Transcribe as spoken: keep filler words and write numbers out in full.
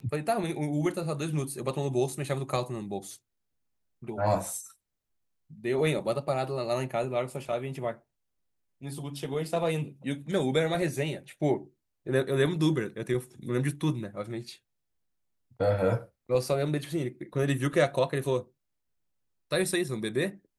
Eu falei, tá, o Uber tá só dois minutos. Eu boto a mão no bolso, minha chave do carro tá no bolso. Deu, Nossa. deu, hein, ó, bota a parada lá, lá em casa, larga sua chave e a gente vai. Nisso o Guto chegou e a gente tava indo. E o meu Uber era uma resenha. Tipo, eu, le- eu lembro do Uber, eu tenho, eu lembro de tudo, né? Obviamente. Aham. Eu só lembro dele, tipo assim, ele- quando ele viu que era Coca, ele falou: Tá isso aí, vocês vão beber?